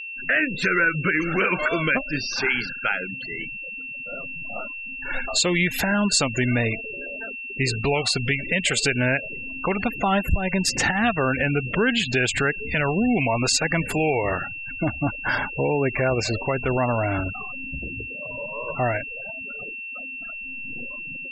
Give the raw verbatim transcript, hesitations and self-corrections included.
Enter and be welcome at the sea's bounty. So you found something, mate. These blokes would be interested in it. Go to the Five Flagons Tavern in the Bridge District in a room on the second floor. Holy cow, this is quite the runaround. All right.